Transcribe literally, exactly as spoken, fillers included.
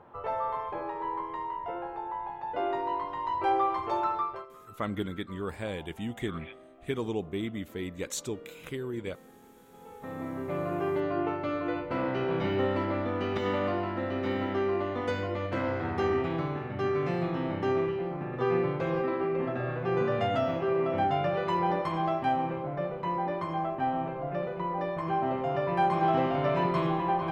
If I'm going to get in your head, if you can hit a little baby fade yet still carry that.